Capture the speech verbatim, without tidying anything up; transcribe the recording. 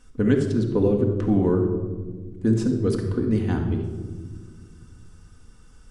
Amidst his beloved poor, Vincent was completely happy.